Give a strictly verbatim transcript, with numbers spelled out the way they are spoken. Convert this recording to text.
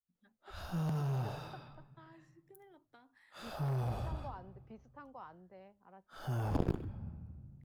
하... 아씨 큰일 났다. 비슷한 거 안 돼. 비슷한 거 안 돼. 알았지? 하...